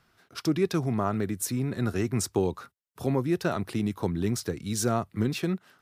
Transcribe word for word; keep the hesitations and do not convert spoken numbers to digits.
studierte Humanmedizin in Regensburg, promovierte am Klinikum links der Isar, München